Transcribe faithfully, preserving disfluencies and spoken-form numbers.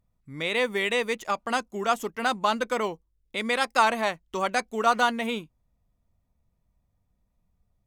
ਮੇਰੇ ਵਿਹੜੇ ਵਿੱਚ ਆਪਣਾ ਕੂੜਾ ਸੁੱਟਣਾ ਬੰਦ ਕਰੋ। ਇਹ ਮੇਰਾ ਘਰ ਹੈ, ਤੁਹਾਡਾ ਕੂੜਾਦਾਨ ਨਹੀਂ!